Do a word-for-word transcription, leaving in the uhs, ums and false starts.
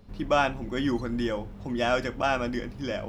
ที่บ้านผมก็อยู่คนเดียวผมย้ายออกจากบ้านมาเดือนที่แล้ว